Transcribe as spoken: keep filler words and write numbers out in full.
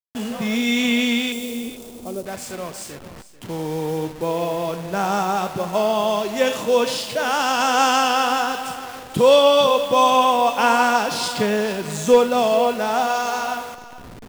حالا دست راست تو با لبهای خشکت، تو با اشک زلالت،